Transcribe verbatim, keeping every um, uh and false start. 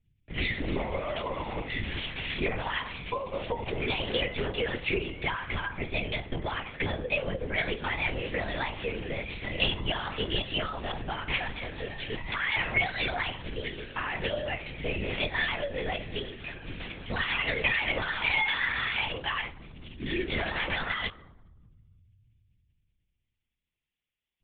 Your box full of open negative to kill a tree dot com percent got the box code. It was really fun and we really like to listen. And y'all can get y'all the box I really like these. I really like to sing and I really like these. Why did I lie? You know I know how